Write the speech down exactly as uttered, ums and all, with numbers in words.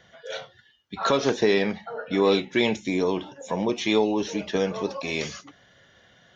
Because of him, you are a green field from which he always returns with game.